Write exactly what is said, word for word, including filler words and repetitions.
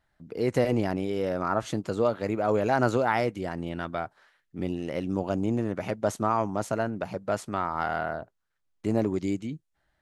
ايه تاني يعني؟ إيه معرفش، انت ذوقك غريب قوي. لا انا ذوقي عادي يعني. انا ب... من المغنيين اللي بحب اسمعهم مثلا بحب اسمع آه، دينا الوديدي.